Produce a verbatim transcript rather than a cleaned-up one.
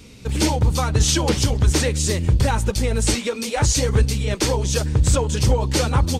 The fuel providing short jurisdiction. Past the panacea, me, I share in the ambrosia. Soldier draw a gun, I pull